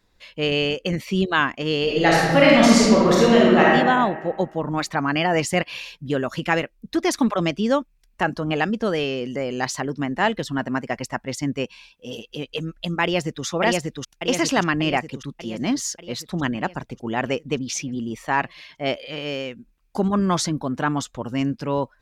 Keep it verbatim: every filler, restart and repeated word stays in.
eh, encima eh, las mujeres, no sé si por cuestión educativa o por, o por nuestra manera de ser biológica. A ver, tú te has comprometido tanto en el ámbito de, de la salud mental, que es una temática que está presente eh, en, en varias de tus obras. De tus, Esa es la manera que tú tienes, es tu manera particular de, de visibilizar eh, eh, cómo nos encontramos por dentro,